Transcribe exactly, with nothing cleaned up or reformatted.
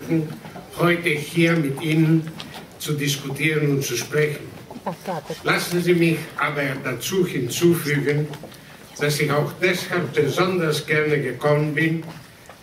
heute hier mit Ihnen zu diskutieren und zu sprechen. Lassen Sie mich aber dazu hinzufügen, dass ich auch deshalb besonders gerne gekommen bin,